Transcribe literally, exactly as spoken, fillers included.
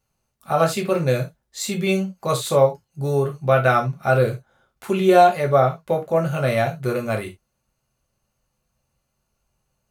आलासिफोरनो सिबिं, गच्छक, गुर, बादाम आरो फुलिया एबा पपकर्न होनाया दोरोङारि।